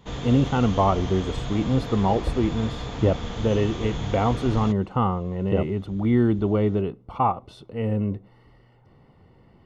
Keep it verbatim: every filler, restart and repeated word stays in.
any kind of body, there's a sweetness, the malt sweetness. Yep. That it, it bounces on your tongue, and it, yep. it's weird the way that it pops. And